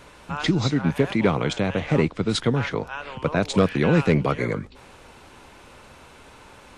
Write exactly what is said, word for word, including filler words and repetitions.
two hundred fifty dollars to have a headache for this commercial. But that's not the only thing bugging him.